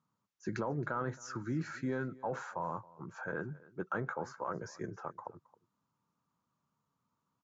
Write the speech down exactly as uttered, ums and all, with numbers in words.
Sie glauben gar nicht, zu wie vielen Auffahrunfällen mit Einkaufswagen es jeden Tag kommt.